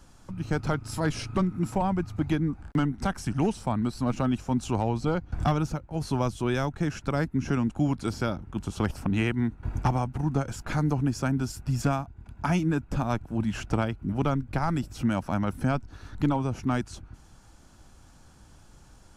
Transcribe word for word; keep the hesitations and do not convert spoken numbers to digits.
Und ich hätte halt zwei Stunden vor Arbeitsbeginn mit dem Taxi losfahren müssen, wahrscheinlich von zu Hause. Aber das ist halt auch sowas so, ja okay, streiken, schön und gut, ist ja gutes Recht von jedem. Aber Bruder, es kann doch nicht sein, dass dieser eine Tag, wo die streiken, wo dann gar nichts mehr auf einmal fährt, genau das schneit's.